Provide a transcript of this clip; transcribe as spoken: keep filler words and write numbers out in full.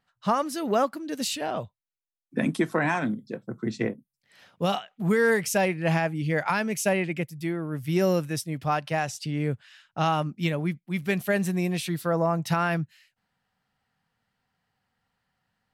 Hamza, welcome to the show. Thank you for having me, Jeff. I appreciate it. Well, we're excited to have you here. I'm excited to get to do a reveal of this new podcast to you. Um, you know, we've, we've been friends in the industry for a long time.